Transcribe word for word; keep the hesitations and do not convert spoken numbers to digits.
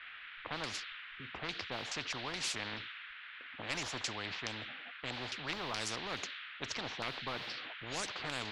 kind of take that situation, or any situation, and just realize that, look, it's going to suck, but what can I